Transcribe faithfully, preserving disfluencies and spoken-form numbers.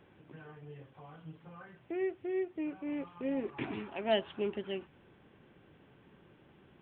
I got a screen protect.